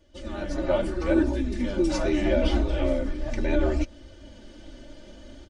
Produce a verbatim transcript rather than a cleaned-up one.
That's the Doctor Benedict, who's the uh, uh, commander in